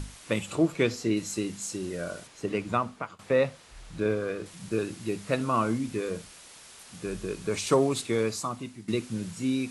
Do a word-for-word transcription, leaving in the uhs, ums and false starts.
ben, je trouve que c'est c'est c'est euh, c'est l'exemple parfait de de il y a tellement eu de de de, de choses que Santé publique nous dit,